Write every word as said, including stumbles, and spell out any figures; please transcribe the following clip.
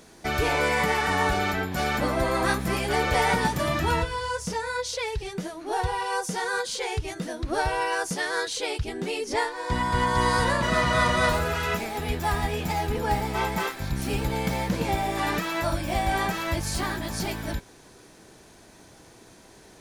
Shaking me down. Everybody, everywhere, feel it in the air. Oh yeah, it's time to take the